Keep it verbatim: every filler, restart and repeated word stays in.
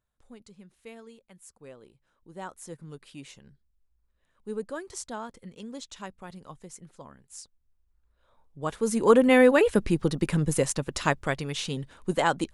point to him fairly and squarely, without circumlocution. We were going to start an English typewriting office in Florence. What was the ordinary way for people to become possessed of a typewriting machine without the